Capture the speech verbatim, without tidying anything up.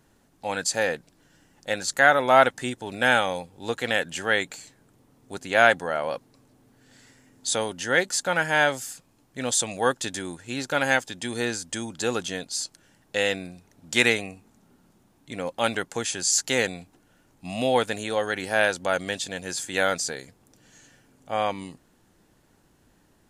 on its head. And it's got a lot of people now looking at Drake with the eyebrow up. So Drake's going to have, you know, some work to do. He's going to have to do his due diligence in getting, you know, under Pusha's skin more than he already has by mentioning his fiance. Um,